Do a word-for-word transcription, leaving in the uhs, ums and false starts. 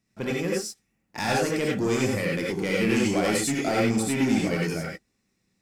happening is, as I kept going ahead, like, okay, I did a U I, I mostly do U I design.